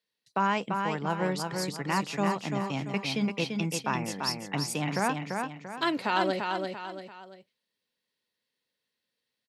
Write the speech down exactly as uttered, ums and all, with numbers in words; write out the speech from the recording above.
By and for lovers of supernatural, supernatural and the fan fiction, fan fiction it inspires. It inspires. I'm Sandra. I'm Sandra. I'm Carly. I'm Carly.